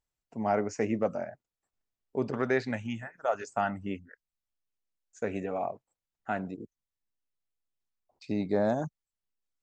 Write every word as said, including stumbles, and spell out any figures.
तुम्हारे को सही पता है। उत्तर प्रदेश नहीं है, राजस्थान ही है सही जवाब। हाँ जी। ठीक है।